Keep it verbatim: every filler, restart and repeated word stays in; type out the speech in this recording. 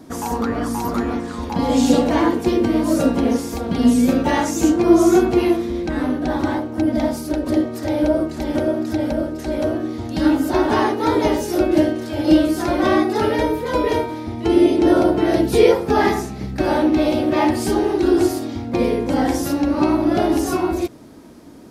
Mendekati Messias, il est parti pour le pur. Un barracuda saute très haut, très haut, très haut, très haut. Il s'en va dans le saut bleu, il s'en va dans le flot bleu. Une eau bleue turquoise, comme les vagues sont douces, des poissons en bonne santé.